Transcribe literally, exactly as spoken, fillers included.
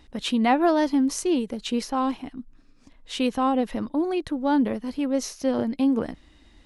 but she never let him see that she saw him. She thought of him only to wonder that he was still in England.